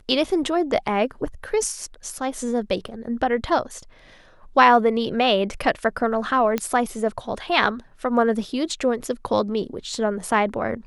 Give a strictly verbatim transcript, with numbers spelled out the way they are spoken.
Edith enjoyed the egg with crisp slices of bacon and buttered toast, while the neat maid cut for Colonel Howard slices of cold ham from one of the huge joints of cold meat which stood on the sideboard.